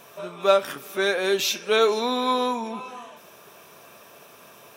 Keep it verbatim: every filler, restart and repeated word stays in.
وقف عشق او